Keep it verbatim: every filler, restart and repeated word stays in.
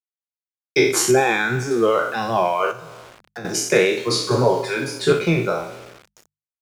Its lands were enlarged, and the state was promoted to a kingdom.